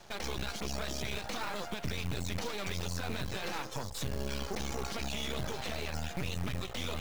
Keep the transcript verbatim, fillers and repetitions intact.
Csodásos mesélet párat, mert létezik olyan, még a szemeddel láthatsz. Úgy fogd meg híradók helyet, nézd meg, hogy